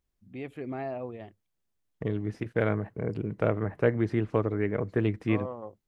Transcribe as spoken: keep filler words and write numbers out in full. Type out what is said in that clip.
بيفرق معايا قوي يعني. البي سي فعلا محتاج، انت محتاج بي سي الفترة دي، قلت لي كتير. اه